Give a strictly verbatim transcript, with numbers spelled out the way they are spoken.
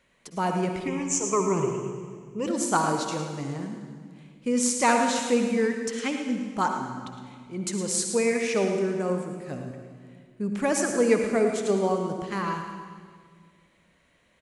by the appearance of a ruddy, middle-sized young man, his stoutish figure tightly buttoned into a square-shouldered overcoat, who presently approached along the path